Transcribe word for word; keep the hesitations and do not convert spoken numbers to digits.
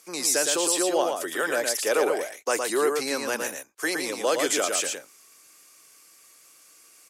Essentials you'll want for your next getaway, like European linen, premium luggage option.